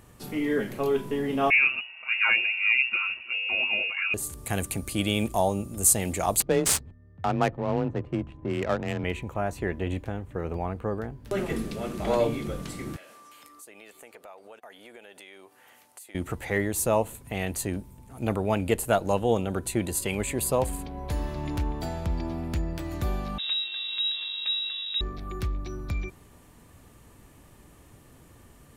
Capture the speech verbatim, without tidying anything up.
sphere and color theory knowledge. It's kind of competing all in the same job space. I'm Michael Owens. I teach the art and animation class here at DigiPen for the Wanted program. Like it's one body, well, but two heads. So you need to think about what are you going to do to prepare yourself and to, number one, get to that level, and number two, distinguish yourself.